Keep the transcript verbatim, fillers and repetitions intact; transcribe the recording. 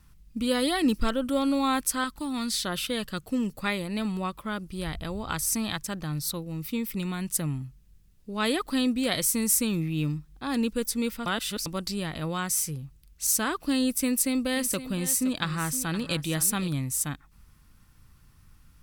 Biaya nipa dodo no ata akɔhɔ nsrahwɛ kakum kwae ne mmoa korabea ɛwɔ asen atadanso wɔ mfimfini mantam. Wɔayɛ kwan bi a ɛsensen wiem a nipa tumi fa ahwɛ bɔde a ɛwɔ ase. Saa kwan yi tenten bɛyɛ sɛ kwansini ahasa ne aduasa mmiɛnsa.